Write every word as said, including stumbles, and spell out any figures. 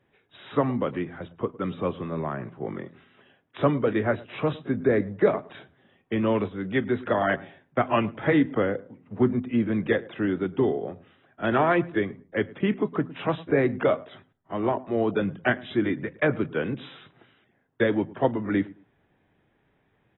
Somebody has put themselves on the line for me. Somebody has trusted their gut in order to give this guy that on paper wouldn't even get through the door. And I think if people could trust their gut a lot more than actually the evidence, they would probably